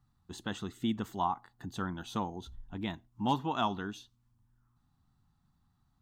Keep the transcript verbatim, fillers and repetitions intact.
especially feed the flock concerning their souls. Again, multiple elders.